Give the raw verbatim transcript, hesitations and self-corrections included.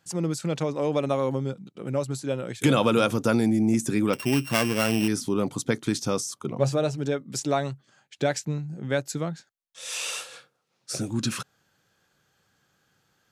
ist immer nur bis hunderttausend Euro, weil dann darüber hinaus müsst ihr dann euch... Genau, weil du einfach dann in die nächste Regulatorik-Phase reingehst, wo du dann Prospektpflicht hast. Genau. Was war das mit der bislang stärksten Wertzuwachs? Das ist eine gute Frage.